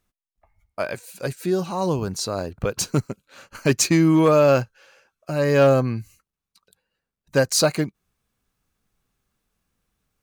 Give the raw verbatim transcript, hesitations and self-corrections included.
I I f I feel hollow inside, but I do, uh I, um that second